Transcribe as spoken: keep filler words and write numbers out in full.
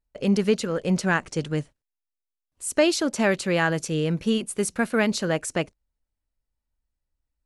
the individual interacted with. Spatial territoriality impedes this preferential expectation.